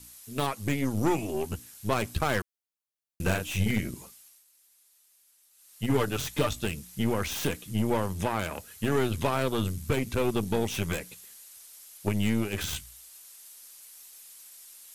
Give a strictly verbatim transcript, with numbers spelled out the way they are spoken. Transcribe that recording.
not be ruled by tyrants. That's you. You are disgusting. You are sick. You are vile. You're as vile as Beto the Bolshevik when you ex-